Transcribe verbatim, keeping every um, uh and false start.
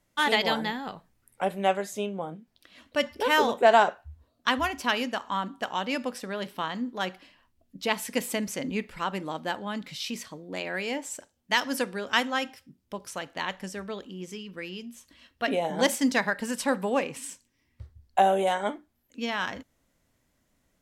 I don't one. know. I've never seen one. But Kel, look that up. I want to tell you the um the audiobooks are really fun. Like Jessica Simpson, you'd probably love that one because she's hilarious. That was a real. I like books like that because they're real easy reads. But yeah. listen to her because it's her voice. Oh yeah. Yeah.